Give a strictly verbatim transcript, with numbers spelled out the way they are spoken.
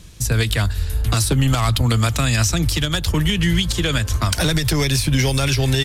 C'est avec un, un semi-marathon le matin et un cinq kilomètres au lieu du huit kilomètres. À la météo à l'issue du journal, journée